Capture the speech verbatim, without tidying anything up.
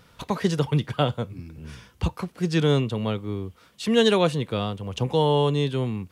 팍팍해지다 보니까 음. 팍팍해지는 정말 그 십 년이라고 하시니까 정말 정권이 좀